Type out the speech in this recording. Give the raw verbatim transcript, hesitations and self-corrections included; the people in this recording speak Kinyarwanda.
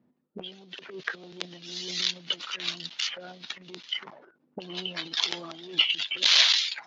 iyi modoka ikaba igendana n'izindi modoka zisanzwe ndetse umwihariko wayo ifite